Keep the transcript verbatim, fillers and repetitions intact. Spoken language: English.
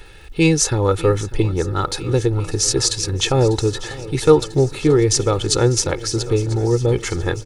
He is, however, of opinion that, living with his sisters in childhood, he felt more curious about his own sex as being more remote from him.